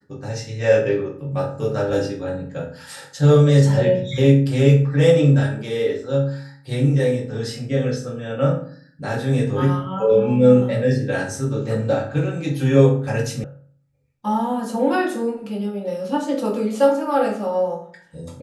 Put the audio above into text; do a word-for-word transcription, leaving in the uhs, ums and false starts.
또 다시 해야 되고 또 맛도 달라지고 하니까 처음에 잘 네. 계획, 계획 플래닝 단계에서 굉장히 더 신경을 쓰면은 나중에 돌이킬 수 없는 아, 에너지를 안 써도 된다. 그런 게 주요 가르침이. 아, 정말 좋은 개념이네요. 사실 저도 일상생활에서